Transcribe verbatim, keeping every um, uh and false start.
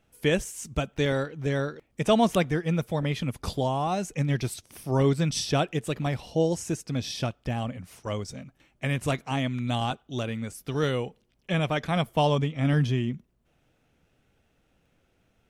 fists, but they're they're it's almost like they're in the formation of claws and they're just frozen shut. It's like my whole system is shut down and frozen. And it's like I am not letting this through. And if I kind of follow the energy